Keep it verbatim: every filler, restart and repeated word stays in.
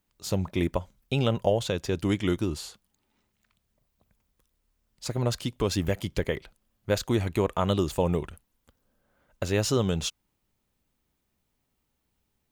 som glipper. En eller anden årsag til, at du ikke lykkedes. Så kan man også kigge på og sige, hvad gik der galt? Hvad skulle jeg have gjort anderledes for at nå det? Altså jeg sidder med en